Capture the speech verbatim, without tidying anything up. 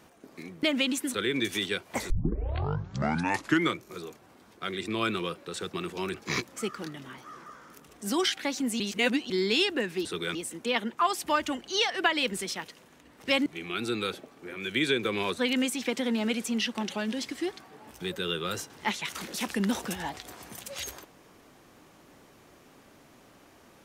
Denn wenigstens... Da leben die Viecher. Mit acht Kindern. Also, eigentlich neun, aber das hört meine Frau nicht. Sekunde mal. So sprechen Sie Lebewesen, deren Ausbeutung Ihr Überleben sichert. Werden Wie meinen Sie denn das? Wir haben eine Wiese hinterm Haus. Regelmäßig veterinärmedizinische Kontrollen durchgeführt? Veterinär was? Ach ja, komm, ich habe genug gehört.